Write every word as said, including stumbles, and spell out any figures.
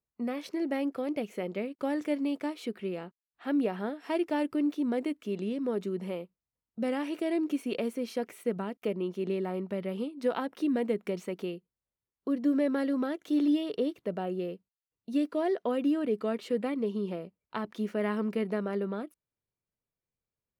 National bank contact centre call करने का शुक्रिया। हम यहाँ हर कारकुन की मदद के लिए मौजूद हैं। बराह करम किसी ऐसे शख्स से बात करने के लिए लाइन पर रहें जो आपकी मदद कर सके। उर्दू में मालूमात के लिए एक दबाइए। ये कॉल ऑडियो रिकॉर्ड शुदा नहीं है। आपकी फराहम करदा मालूमात